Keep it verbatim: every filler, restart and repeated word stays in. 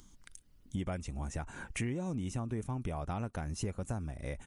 一般情况下，只要你向对方表达了感谢和赞美，